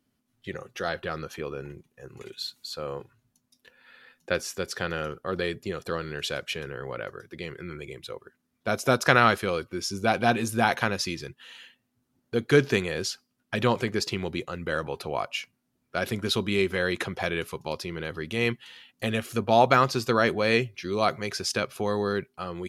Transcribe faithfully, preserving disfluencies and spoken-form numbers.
you know, drive down the field and, and lose. So that's, that's kind of, or they, you know, throw an interception or whatever, the game, and then the game's over. That's, that's kind of how I feel like this is that, that is that kind of season. The good thing is I don't think this team will be unbearable to watch. I think this will be a very competitive football team in every game. And if the ball bounces the right way, Drew Lock makes a step forward. Um, we